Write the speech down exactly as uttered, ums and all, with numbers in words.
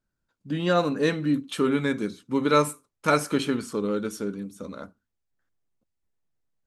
Dünyanın en büyük çölü nedir? Bu biraz ters köşe bir soru, öyle söyleyeyim sana.